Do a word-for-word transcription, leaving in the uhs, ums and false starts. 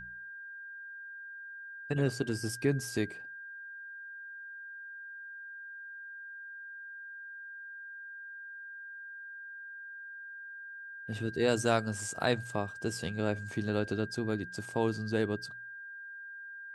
Findest du, das ist günstig? Ich würde eher sagen, es ist einfach. Deswegen greifen viele Leute dazu, weil die zu faul sind, selber zu